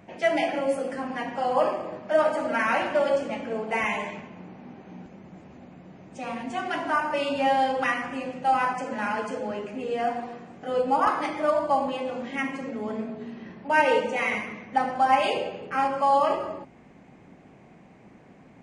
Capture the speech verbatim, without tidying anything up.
chân mẹ kêu sừng không là cốn rồi chồng nói đôi chỉ mẹ kêu đài chẳng chắc mình to bây giờ bạn tìm to chồng nói chồng ngồi kia rồi mót mẹ kêu còn miền đồng ham chồng luôn bảy chả đập bấy ao cốn